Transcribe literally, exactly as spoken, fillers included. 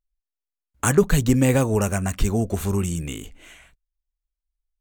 Andũ kaingĩ megagũraga na kĩ gũkũ bũrũri-inĩ?